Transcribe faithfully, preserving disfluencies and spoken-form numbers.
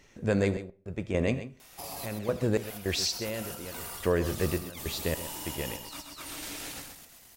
than they were at the beginning? And what do they understand at the end of the story that they didn't understand at the beginning?